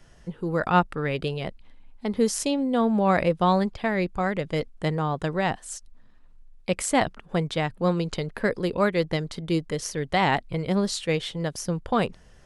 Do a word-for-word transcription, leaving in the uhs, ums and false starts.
who were operating it, and who seemed no more a voluntary part of it than all the rest, except when Jack Wilmington curtly ordered them to do this or that in illustration of some point